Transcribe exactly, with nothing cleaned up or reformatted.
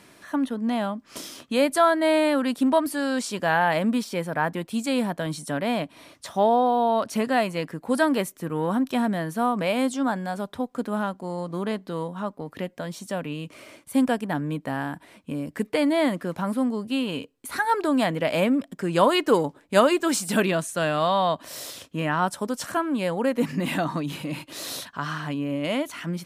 참 좋네요. 예전에 우리 김범수 씨가 엠비씨에서 라디오 디제이 하던 시절에 저 제가 이제 그 고정 게스트로 함께 하면서 매주 만나서 토크도 하고 노래도 하고 그랬던 시절이 생각이 납니다. 예, 그때는 그 방송국이 상암동이 아니라 M 그 여의도 여의도 시절이었어요. 예, 아 저도 참 예 오래됐네요. 예, 아 예 잠시